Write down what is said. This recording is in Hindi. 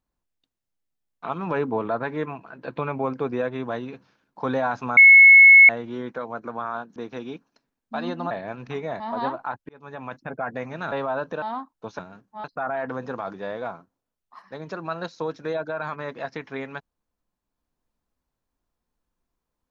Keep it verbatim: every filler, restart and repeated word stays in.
हाँ मैं वही बोल रहा था कि तूने बोल तो दिया कि भाई खुले आसमान आएगी तो मतलब वहां देखेगी। पर ये तो हम्म। मतलब है ठीक है, हाँ और जब हाँ असलियत में जब मच्छर काटेंगे ना सही बात है तेरा, हाँ तो सा- हाँ। सारा एडवेंचर भाग जाएगा। लेकिन चल मान ले सोच ले अगर हमें एक ऐसी ट्रेन में